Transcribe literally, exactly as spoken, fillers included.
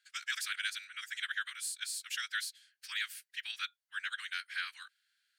But the other side of it is, and another thing you never hear about is, is I'm sure that there's plenty of people that we're never going to have or